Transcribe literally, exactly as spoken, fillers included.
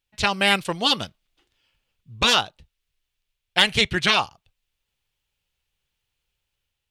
tell man from woman, but, and keep your job.